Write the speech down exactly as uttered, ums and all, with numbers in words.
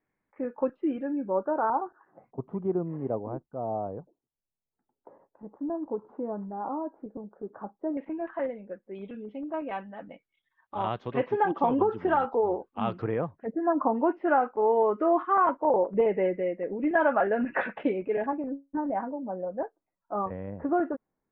그 고추 이름이 뭐더라? 고추기름이라고 할까요? 베트남 고추였나? 아, 지금 그 갑자기 생각하려니까 또 이름이 생각이 안 나네. 어, 아, 저도 그 베트남 고추가 뭔지 건고추라고, 모르겠어요. 아, 음, 그래요? 베트남 건고추라고도 하고, 네네네네. 우리나라 말로는 그렇게 얘기를 하긴 하네, 한국말로는. 어, 네. 그걸 좀